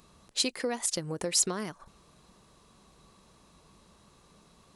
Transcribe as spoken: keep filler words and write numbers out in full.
She caressed him with her smile.